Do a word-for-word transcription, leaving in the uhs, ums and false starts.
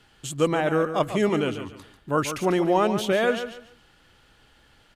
the matter of humanism. Verse twenty-one says,